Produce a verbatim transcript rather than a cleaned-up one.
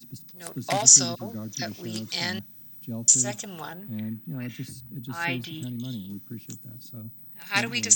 spe- Note also specifically with regard to that the we sheriff's uh, end jail fee. second one. And, you know, it just, it just saves the I D. county money, and we appreciate that. So Now, how do we decide